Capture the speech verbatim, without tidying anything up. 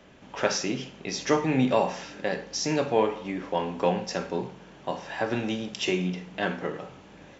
Cressie IS dropping Me off At Singapore Yu Huang Gong Temple of Heavenly Jade Emperor